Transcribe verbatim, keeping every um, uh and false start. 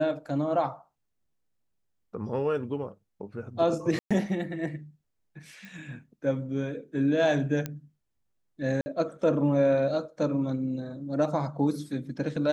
لا كان أقرع. طب ما هو وائل جمعة، هو في حد كان قصدي طب اللاعب ده آه، أكتر آه، أكتر من من رفع كؤوس في, في تاريخ الأهلي.